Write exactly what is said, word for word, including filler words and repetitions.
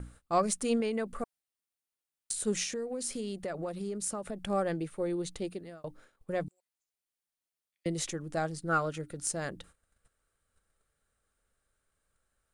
Augustine made no progress. So sure was he that what he himself had taught him before he was taken ill would have ministered without his knowledge or consent.